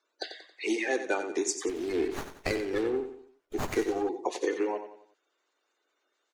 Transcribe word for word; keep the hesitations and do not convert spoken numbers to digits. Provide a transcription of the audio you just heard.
He had done this for years and knew the schedule of everyone.